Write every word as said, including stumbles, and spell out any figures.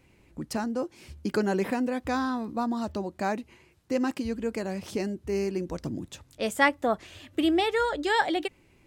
escuchando. Y con Alejandra acá vamos a tocar temas que yo creo que a la gente le importan mucho. Exacto. Primero, yo le quiero